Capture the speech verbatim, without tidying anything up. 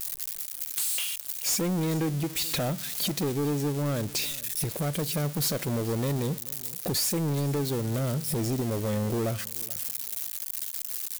Ssengendo Jupiter kiteeberezebwa nti ekwata kyakusatu mu bunene ku ssengendo zonna eziri mu bwengula.